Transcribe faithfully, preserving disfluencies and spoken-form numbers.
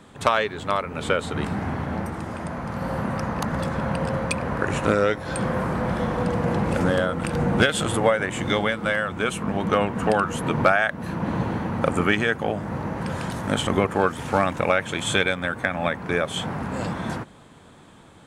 Tide is not a necessity. Pretty snug. And then this is the way they should go in there. This one will go towards the back of the vehicle. This will go towards the front. They'll actually sit in there kind of like this.